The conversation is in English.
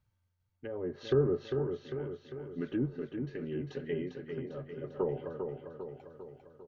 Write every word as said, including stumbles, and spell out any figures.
Now a service service service Medusa continued to aid the cleanup patrol.